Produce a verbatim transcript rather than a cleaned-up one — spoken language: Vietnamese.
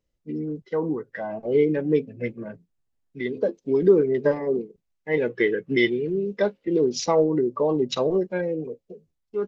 đi theo đuổi cái đam mê của mình mà đến tận cuối đời người ta rồi, hay là kể cả đến các cái đời sau, đời con đời cháu người ta mà cũng chưa